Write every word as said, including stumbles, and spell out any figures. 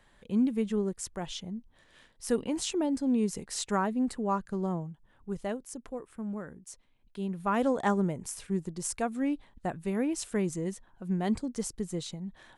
individual expression, so instrumental music striving to walk alone, without support from words, gained vital elements through the discovery that various phases of mental disposition